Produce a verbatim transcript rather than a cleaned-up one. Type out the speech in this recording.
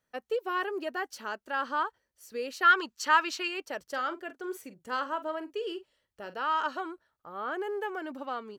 प्रतिवारं यदा छात्राः स्वेषाम् इच्छाविषये चर्चां कर्तुं सिद्धाः भवन्ति तदा अहम् आनन्दम् अनुभवामि।